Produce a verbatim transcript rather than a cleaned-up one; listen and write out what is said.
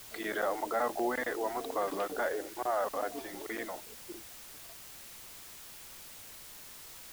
abwira umugaragu we wamutwazaga intwaro ati ngwino